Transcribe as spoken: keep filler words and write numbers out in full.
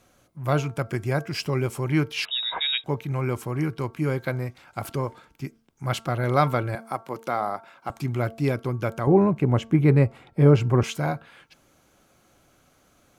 βάζουν τα παιδιά τους στο λεωφορείο, της κόκκινο λεωφορείο, το οποίο έκανε αυτό, μας παρελάμβανε από, τα, από την πλατεία των Ταταούλων και μας πήγαινε έως μπροστά